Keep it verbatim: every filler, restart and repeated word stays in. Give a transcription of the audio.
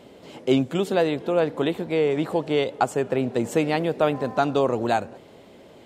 E incluso la directora del colegio que dijo que hace treinta y seis años estaba intentando regular.